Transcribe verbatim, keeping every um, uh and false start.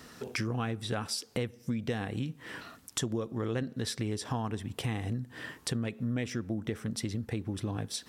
drives us every day to work relentlessly as hard as we can to make measurable differences in people's lives.